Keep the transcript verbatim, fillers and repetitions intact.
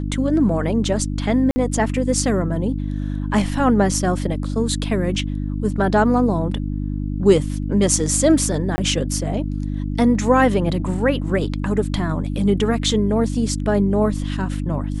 two in the morning, just ten minutes after the ceremony, I found myself in a close carriage with Madame Lalande, with Missus Simpson, I should say, and driving at a great rate out of town in a direction northeast by north half north.